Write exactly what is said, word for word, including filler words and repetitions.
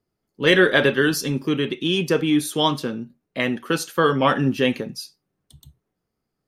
Later editors included E. W. Swanton and Christopher Martin Jenkins.